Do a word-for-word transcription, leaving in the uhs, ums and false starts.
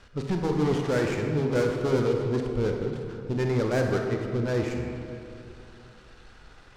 A simple illustration will go further for this purpose than any elaborate explanation.